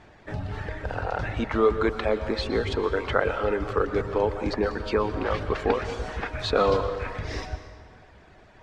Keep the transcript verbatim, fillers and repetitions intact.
Uh, he drew a good tag this year, so we're going to try to hunt him for a good bull. He's never killed an elk before. So